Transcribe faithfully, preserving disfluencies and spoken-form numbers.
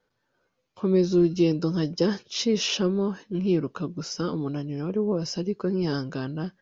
nkomeza urugendo nkajya nshishamo nkiruka gusa umunaniro wari wose ariko nkihangana